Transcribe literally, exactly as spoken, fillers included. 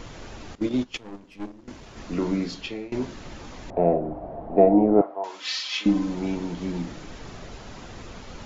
Lee Chong-jin, Louise Chen, and Venerable Shin Min-hee.